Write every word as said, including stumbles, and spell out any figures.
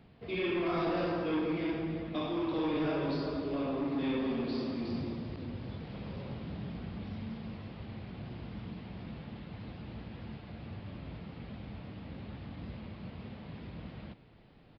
إلى المعاهدات الدولية. أقول قولي هذا واستغفر الله لكم ولكم ولسائر